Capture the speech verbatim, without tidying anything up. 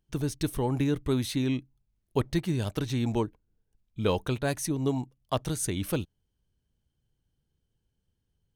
North west frontier പ്രവിശ്യയിൽ ഒറ്റയ്ക്ക് യാത്ര ചെയ്യുമ്പോൾ ലോക്കൽ ടാക്സി ഒന്നും അത്ര സെയ്ഫ് അല്ല.